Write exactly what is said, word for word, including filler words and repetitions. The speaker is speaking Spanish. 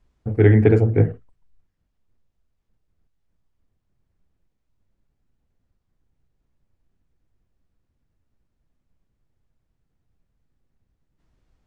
Pero qué interesante.